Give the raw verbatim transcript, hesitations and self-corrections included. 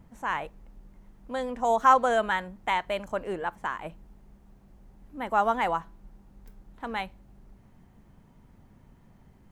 สายมึงโทรเข้าเบอร์มันแต่เป็นคนอื่นรับสายหมายความว่าไงวะทำไม